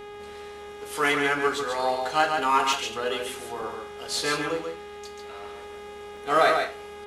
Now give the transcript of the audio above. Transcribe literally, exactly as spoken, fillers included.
The frame members are all cut, notched, and ready for assembly. All right.